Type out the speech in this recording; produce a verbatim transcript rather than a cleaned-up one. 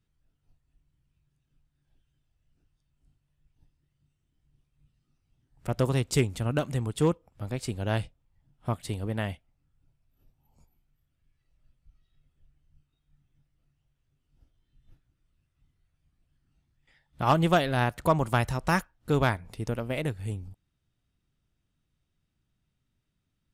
Và tôi có thể chỉnh cho nó đậm thêm một chút bằng cách chỉnh ở đây hoặc chỉnh ở bên này. Đó, như vậy là qua một vài thao tác cơ bản thì tôi đã vẽ được hình